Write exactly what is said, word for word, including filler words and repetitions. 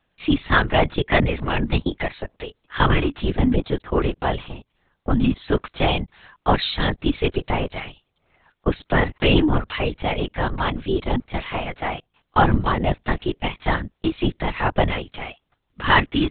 किसी साम्राज्य का निर्माण नहीं कर सकते। हमारे जीवन में जो थोड़े पल हैं उन्हें सुख, चैन और शांति से बिताए जाए। उस पर प्रेम और भाईचारे का मानवीय रंग चढ़ाया जाए और मानवता की पहचान इसी तरह बनाई जाए। भारतीय